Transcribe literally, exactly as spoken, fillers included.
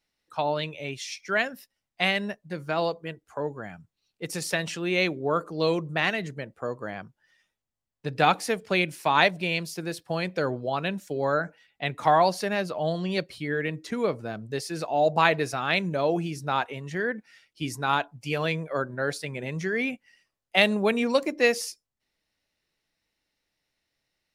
calling a strength and development program. It's essentially a workload management program. The Ducks have played five games to this point. They're one and four, and Karlsson has only appeared in two of them. This is all by design. No, he's not injured. He's not dealing or nursing an injury. And when you look at this,